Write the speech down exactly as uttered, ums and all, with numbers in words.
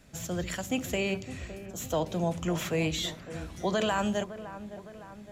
Oder ich kann es nicht sehen, dass das Datum abgelaufen ist. Oder Länder.